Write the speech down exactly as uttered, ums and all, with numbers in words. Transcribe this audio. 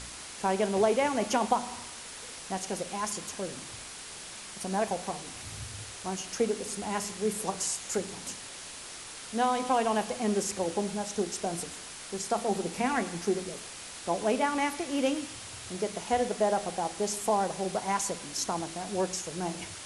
Try to get them to lay down, they jump up. That's because the acid's hurting. It's a medical problem. Why don't you treat it with some acid reflux treatment? No, you probably don't have to endoscope them. That's too expensive. There's stuff over the counter you can treat it with. Don't lay down after eating, and get the head of the bed up about this far to hold the acid in the stomach. That works for me.